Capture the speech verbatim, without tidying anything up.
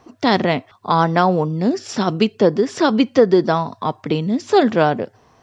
தர்றேன், ஆனா ஒன்று சபித்தது சபித்தது தான் அப்படின்னு சொல்றாரு.